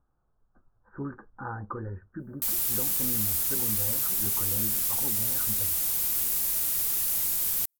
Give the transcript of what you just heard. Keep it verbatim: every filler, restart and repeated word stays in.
Soult a un collège public d'enseignement secondaire, le collège Robert-Dailly.